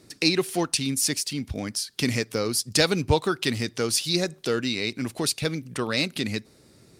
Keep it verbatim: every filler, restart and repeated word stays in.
eight of fourteen, sixteen points, can hit those. Devin Booker can hit those. He had thirty-eight. And, of course, Kevin Durant can hit